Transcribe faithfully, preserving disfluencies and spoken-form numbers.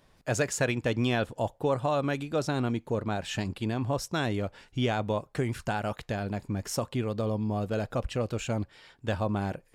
Ezek szerint egy nyelv akkor hal meg igazán, amikor már senki nem használja, hiába könyvtárak telnek meg szakirodalommal vele kapcsolatosan, de ha már